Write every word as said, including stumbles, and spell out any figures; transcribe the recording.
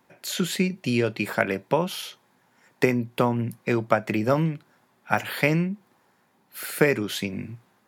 susi dioti halepos, tenton eupatridon argen ferusin.